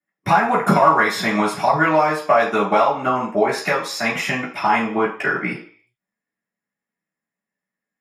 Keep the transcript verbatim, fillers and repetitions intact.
Pinewood car racing was popularized by the well-known Boy Scout-sanctioned Pinewood Derby.